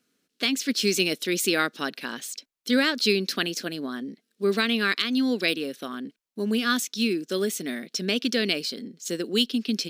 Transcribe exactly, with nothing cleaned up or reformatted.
Thanks for choosing a three C R podcast. Throughout June twenty twenty-one, we're running our annual Radiothon when we ask you, the listener, to make a donation so that we can continue